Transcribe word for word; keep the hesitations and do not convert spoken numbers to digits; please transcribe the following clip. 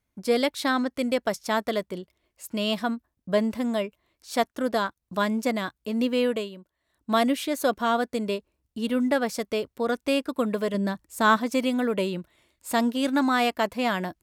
ജലക്ഷാമത്തിന്റെ പശ്ചാത്തലത്തിൽ സ്നേഹം, ബന്ധങ്ങൾ, ശത്രുത, വഞ്ചന എന്നിവയുടെയും മനുഷ്യസ്വഭാവത്തിന്റെ ഇരുണ്ട വശത്തെ പുറത്തേക്ക് കൊണ്ടുവരുന്ന സാഹചര്യങ്ങളുടെയും സങ്കീർണ്ണമായ കഥയാണ്